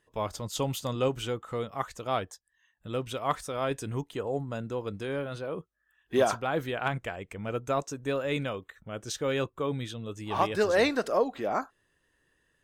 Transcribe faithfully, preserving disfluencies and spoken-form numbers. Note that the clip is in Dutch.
apart. Want soms dan lopen ze ook gewoon achteruit. Dan lopen ze achteruit een hoekje om en door een deur en zo. Ja. Ze blijven je aankijken. Maar dat had deel één ook. Maar het is gewoon heel komisch omdat hij hier had deel één dat ook, ja?